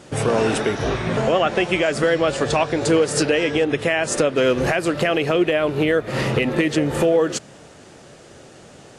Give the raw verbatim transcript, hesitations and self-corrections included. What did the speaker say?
for all these people. Well, I thank you guys very much for talking to us today. Again, the cast of the Hazard County Hoedown here in Pigeon Forge.